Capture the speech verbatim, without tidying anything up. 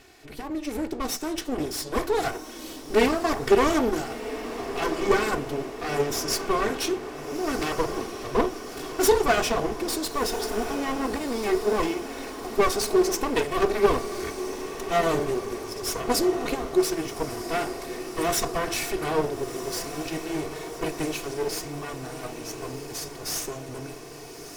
Porque eu me divirto bastante com isso, né? Claro, ganhar uma grana aliado a esse esporte não é nada ruim, tá bom? Mas você não vai achar ruim que os seus parceiros também estão ganhando uma graninha aí por aí com essas coisas também, né, Rodrigão? Ai, meu Deus do céu. Mas o que eu gostaria de comentar é essa parte final do Rodrigo, assim, onde ele pretende fazer assim, uma análise da minha situação, da minha